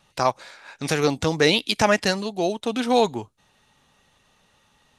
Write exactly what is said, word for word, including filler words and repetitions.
tal. Não tá jogando tão bem e tá metendo gol todo jogo.